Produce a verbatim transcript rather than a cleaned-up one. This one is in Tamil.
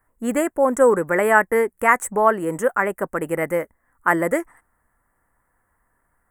இதேபோன்ற ஒரு விளையாட்டு கேட்ச்பால் என்று அழைக்கப்படுகிறது, அல்லது